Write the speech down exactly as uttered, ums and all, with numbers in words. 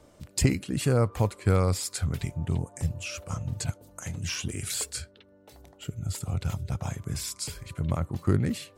täglicher Podcast, mit dem du entspannt einschläfst. Schön, dass du heute Abend dabei bist. Ich bin Marco König